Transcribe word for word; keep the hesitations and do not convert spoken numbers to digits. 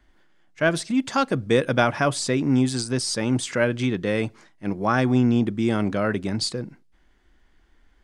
Travis, can you talk a bit about how Satan uses this same strategy today and why we need to be on guard against it?